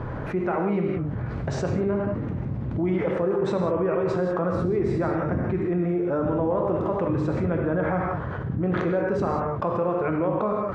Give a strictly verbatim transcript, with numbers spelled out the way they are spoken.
في تعويم السفينة. وفريق أسامة ربيع رئيس هيئة قناة السويس يعني أكد أن مناورات القطر للسفينة الجانحة من خلال تسع قاطرات عملاقة